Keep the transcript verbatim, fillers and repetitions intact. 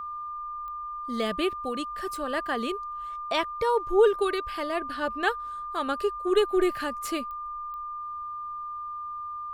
ল্যাবের পরীক্ষা চলাকালীন একটাও ভুল করে ফেলার ভাবনা আমাকে কুরে কুরে খাচ্ছে।